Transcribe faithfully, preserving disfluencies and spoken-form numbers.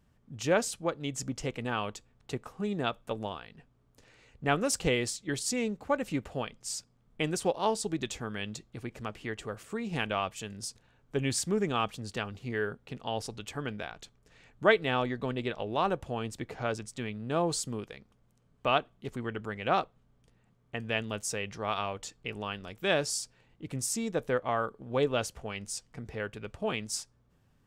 just what needs to be taken out to clean up the line. Now in this case, you're seeing quite a few points, and this will also be determined if we come up here to our freehand options. The new smoothing options down here can also determine that. Right now, you're going to get a lot of points because it's doing no smoothing. But if we were to bring it up, and then let's say draw out a line like this, you can see that there are way less points compared to the points